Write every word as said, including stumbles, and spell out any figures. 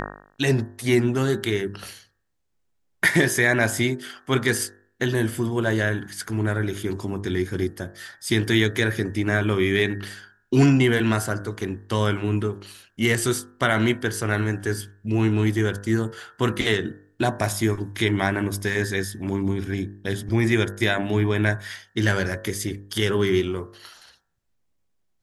le entiendo de que sean así, porque es, en el fútbol allá es como una religión, como te lo dije ahorita. Siento yo que Argentina lo vive en un nivel más alto que en todo el mundo, y eso es para mí personalmente es muy, muy divertido, porque la pasión que emanan ustedes es muy, muy ri- es muy divertida, muy buena, y la verdad que sí, quiero vivirlo.